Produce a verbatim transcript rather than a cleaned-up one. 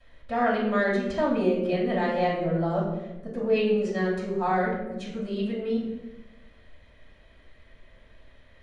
Darling Margie, tell me again that I have your love, that the waiting is not too hard, that you believe in me.